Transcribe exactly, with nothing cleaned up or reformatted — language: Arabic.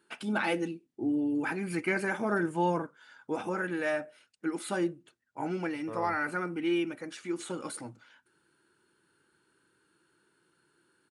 تحكيم عادل وحاجات زي كده، زي حوار الفار وحوار ال- الاوفسايد عموما، لان طبعا اه على زمن بيليه ما كانش فيه اوفسايد اصلا.